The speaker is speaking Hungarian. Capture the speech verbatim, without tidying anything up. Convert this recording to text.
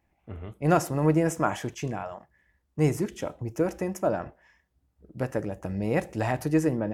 Uh-huh. Én azt mondom, hogy én ezt máshogy csinálom. Nézzük csak, mi történt velem. Beteg lettem. Miért? Lehet, hogy ez egy